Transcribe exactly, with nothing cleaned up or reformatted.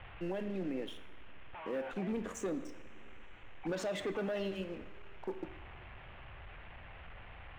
um ano e um mês. É tudo muito recente. Mas sabes que eu também...